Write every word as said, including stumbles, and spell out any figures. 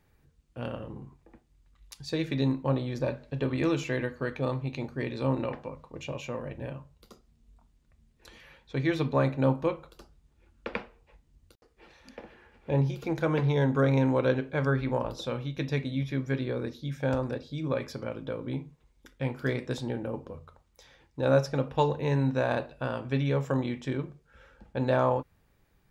Um, say if he didn't want to use that Adobe Illustrator curriculum, he can create his own notebook, which I'll show right now. So here's a blank notebook. And he can come in here and bring in whatever he wants. So he could take a YouTube video that he found that he likes about Adobe and create this new notebook. Now that's going to pull in that uh, video from YouTube. And now